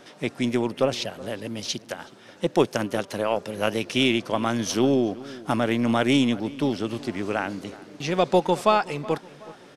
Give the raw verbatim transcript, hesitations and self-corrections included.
e quindi ho voluto lasciarle le mie città. E poi tante altre opere, da De Chirico a Manzù, a Marino Marini, Guttuso, tutti i più grandi. Diceva poco fa, è importante